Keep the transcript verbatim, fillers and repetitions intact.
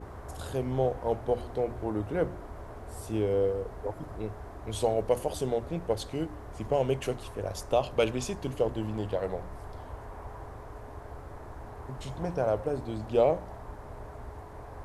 extrêmement important pour le club. C'est, euh, en fait, on, on s'en rend pas forcément compte parce que c'est pas un mec, tu vois, qui fait la star. Bah, je vais essayer de te le faire deviner carrément. Faut que tu te mettes à la place de ce gars.